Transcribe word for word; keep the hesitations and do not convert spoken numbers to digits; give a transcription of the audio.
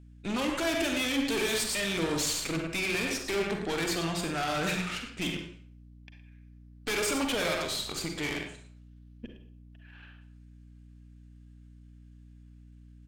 Nunca he tenido interés en los reptiles, creo que por eso no sé nada de los reptiles. Pero sé mucho de gatos, así que...